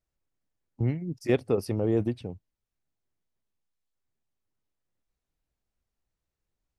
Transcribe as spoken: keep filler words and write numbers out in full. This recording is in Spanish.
Mm, cierto, sí me habías dicho.